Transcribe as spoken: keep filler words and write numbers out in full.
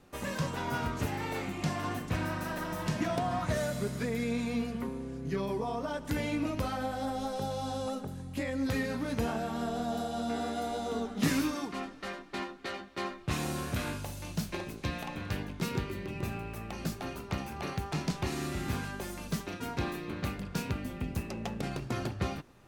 Everything, you're all I dream about, can't live without you.